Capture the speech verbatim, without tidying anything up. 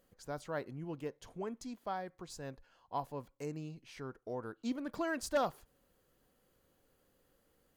That's right, and you will get twenty-five percent off of any shirt order, even the clearance stuff.